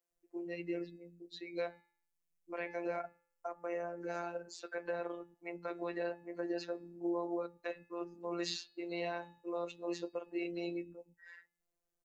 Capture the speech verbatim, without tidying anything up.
punya idealisme itu, sehingga mereka nggak apa ya nggak sekedar minta gue aja minta jasa gue buat eh lu nulis ini ya, lu harus nulis seperti ini gitu.